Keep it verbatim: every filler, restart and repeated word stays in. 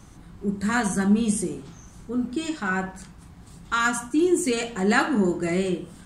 उठा ज़मीं से। उनके हाथ आस्तीन से अलग हो गए